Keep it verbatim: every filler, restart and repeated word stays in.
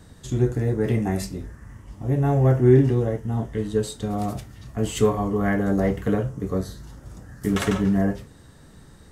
to the clay very nicely. Okay, now what we will do right now is just uh, I'll show how to add a light color, because previously we didn't add